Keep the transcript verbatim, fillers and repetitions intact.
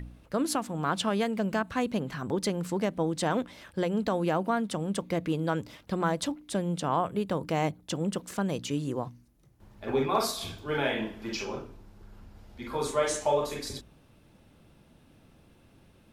咁索蓬馬塞因更加批評譚寶政府嘅部長領導有關種族嘅辯論，同埋促進咗呢度嘅種族分離主義。And we must remain vigilant because race politics